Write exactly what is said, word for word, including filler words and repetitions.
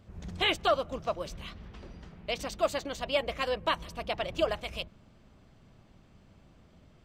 Es todo culpa vuestra. Esas cosas nos habían dejado en paz hasta que apareció la C G.